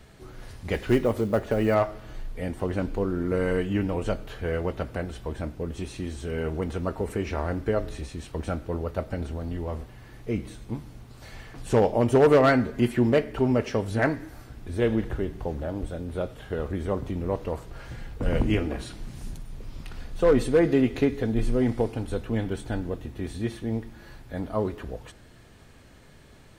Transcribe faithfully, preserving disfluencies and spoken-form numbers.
get rid of the bacteria. And for example, uh, you know that uh, what happens, for example, this is uh, when the macrophages are impaired. This is, for example, what happens when you have AIDS. Hmm? So on the other hand, if you make too much of them, they will create problems, and that uh, result in a lot of uh, illness. So it's very delicate, and it's very important that we understand what it is, this thing, and how it works.